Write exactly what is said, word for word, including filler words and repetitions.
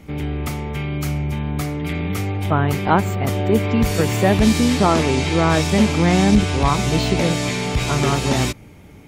Find us at fifty for seventy Charlie Drive in Grand Blanc, Michigan, on our web